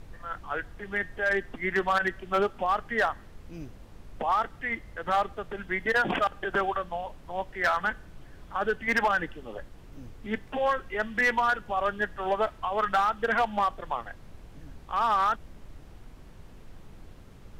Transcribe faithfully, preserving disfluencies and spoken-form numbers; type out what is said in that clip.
അൾട്ടിമേറ്റായി തീരുമാനിക്കുന്നത് പാർട്ടിയാണ്. പാർട്ടി യഥാർത്ഥത്തിൽ വിജയ സാധ്യത കൂടെ നോക്കിയാണ് അത് തീരുമാനിക്കുന്നത്. ഇപ്പോൾ എം പിമാർ പറഞ്ഞിട്ടുള്ളത് അവരുടെ ആഗ്രഹം മാത്രമാണ്. ആ